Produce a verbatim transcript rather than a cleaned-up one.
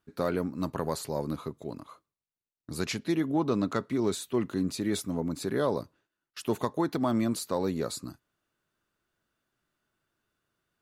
деталям на православных иконах. За четыре года накопилось столько интересного материала, что в какой-то момент стало ясно.